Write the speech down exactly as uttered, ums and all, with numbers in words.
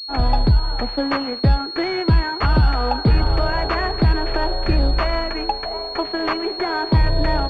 Hopefully you don't leave my home before I die, tryna fuck you, baby. Hopefully we don't have no